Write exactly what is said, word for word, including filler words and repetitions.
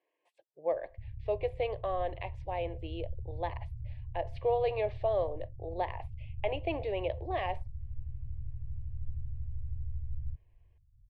work, focusing on X, Y, and Z less, uh, scrolling your phone less, anything doing it less